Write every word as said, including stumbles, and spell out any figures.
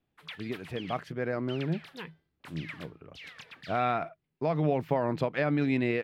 Did you get the ten bucks about Our Millionaire? No. Mm, neither did I. Uh, Like a Wildfire on top, Our Millionaire